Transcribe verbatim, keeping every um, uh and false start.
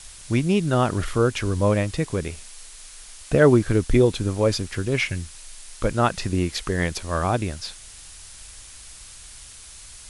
We need not refer to remote antiquity. There we could appeal to the voice of tradition, but not to the experience of our audience.